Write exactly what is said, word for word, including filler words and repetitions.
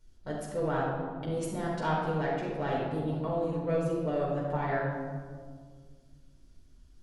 Let's go up," and he snapped off the electric light, leaving only the rosy glow of the fire.